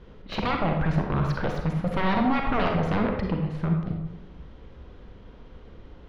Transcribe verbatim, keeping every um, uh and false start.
She had my present last Christmas, and so I had a microwave myself to give her something.